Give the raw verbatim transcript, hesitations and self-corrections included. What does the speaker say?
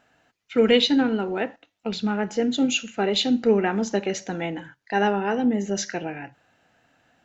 Floreixen en la web els magatzems on s'ofereixen programes d'aquesta mena, cada vegada més descarregats.